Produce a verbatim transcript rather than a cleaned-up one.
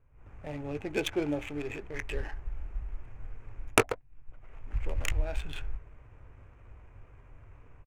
angle. I think that's good enough for me to hit right there. Drop my glasses.